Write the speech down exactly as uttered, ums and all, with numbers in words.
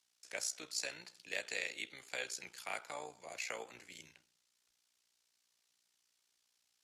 Als Gastdozent lehrte er ebenfalls in Krakau, Warschau und Wien.